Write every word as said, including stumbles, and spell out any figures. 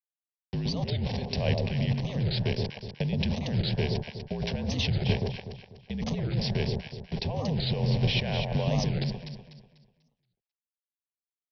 The resulting fit type can be a clearance space, an interference space, or transition space. In a clearance space, the tolerance zone of the shaft lies in